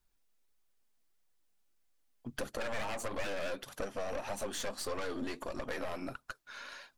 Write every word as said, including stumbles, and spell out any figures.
بتختلف على حسب، أيوة أيوة، بتختلف على حسب الشخص قريب ليك ولا بعيد عنك.